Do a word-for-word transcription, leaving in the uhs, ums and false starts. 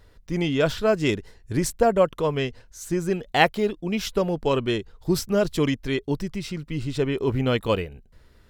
তিনি যশ রাজের রিশতা ডট কমে সিজন একের উনিশতম পর্বে হুসনার চরিত্রে অতিথি শিল্পী হিসেবে অভিনয় করেন।